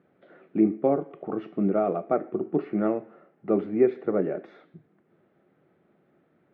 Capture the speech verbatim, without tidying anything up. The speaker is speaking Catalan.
L'import correspondrà a la part proporcional dels dies treballats.